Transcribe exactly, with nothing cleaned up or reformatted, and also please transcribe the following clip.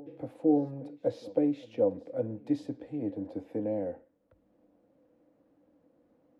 performed a space jump and disappeared into thin air.